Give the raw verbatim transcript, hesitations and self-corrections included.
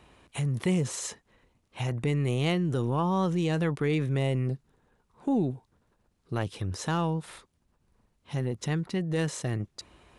And this had been the end of all the other brave men who, like himself, had attempted the ascent.